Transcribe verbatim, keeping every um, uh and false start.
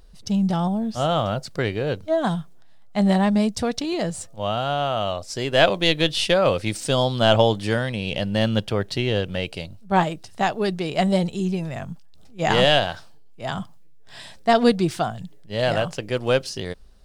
fifteen dollars. Oh, that's pretty good. Yeah. And then I made tortillas. Wow. See, that would be a good show if you film that whole journey and then the tortilla making. Right. That would be. And then eating them. Yeah. Yeah. Yeah. That would be fun. Yeah, yeah. That's a good web series.